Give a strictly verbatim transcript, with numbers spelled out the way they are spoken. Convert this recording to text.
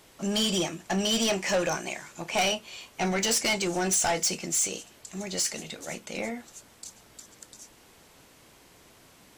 medium, a medium coat on there, okay? And we're just going to do one side so you can see. And we're just going to do it right there.